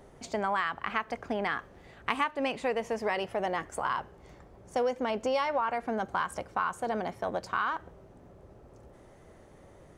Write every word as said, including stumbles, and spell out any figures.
in the lab, I have to clean up. I have to make sure this is ready for the next lab. So with my D I water from the plastic faucet, I'm going to fill the top.